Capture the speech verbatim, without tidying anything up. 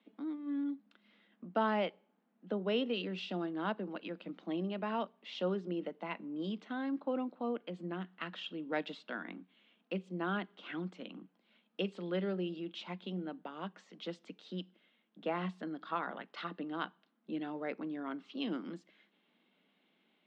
Mm, but the way that you're showing up and what you're complaining about shows me that that me time, quote unquote, is not actually registering. It's not counting. It's literally you checking the box just to keep gas in the car, like topping up, you know, right when you're on fumes.